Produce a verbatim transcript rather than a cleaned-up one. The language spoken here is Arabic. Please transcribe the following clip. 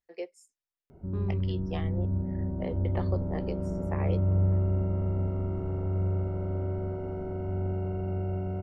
ناجتس أكيد يعني بتاخد ناجتس ساعات.